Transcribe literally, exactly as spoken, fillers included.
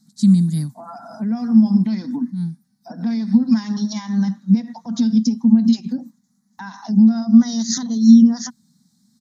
ci mim réew. loolu moom doyagul. doyagul maa ngi ñaan nag bépp autorité ku ma dégg ah nga may xale yi nga xam